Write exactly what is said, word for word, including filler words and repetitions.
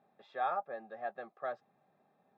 the shop and to have them press